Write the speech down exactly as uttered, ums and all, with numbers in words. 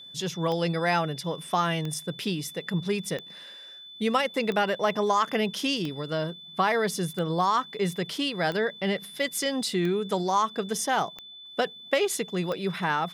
It's just rolling around until it finds the piece that completes it. You might think about it like a lock and a key, where the virus is the lock, is the key rather, and it fits into the lock of the cell. But basically what you have